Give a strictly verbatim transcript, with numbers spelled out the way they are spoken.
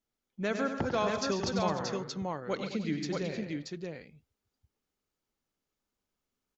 Never put off Never till put tomorrow, off till tomorrow what you can do today. What you can do today.